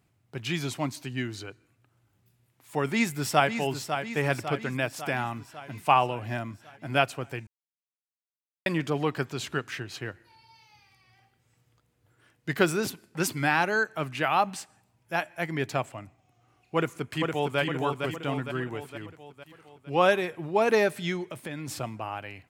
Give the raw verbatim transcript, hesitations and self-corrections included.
But Jesus wants to use it. For these disciples, these disciples they had to put their nets down and follow him, and that's what they did. Continue to look at the scriptures here. Because this, this matter of jobs, that, that can be a tough one. What if the people if the that people you work with don't agree with you? What if, what if you offend somebody?